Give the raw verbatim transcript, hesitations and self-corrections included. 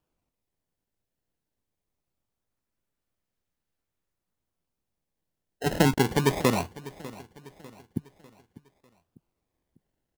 افهم تركب السرعة.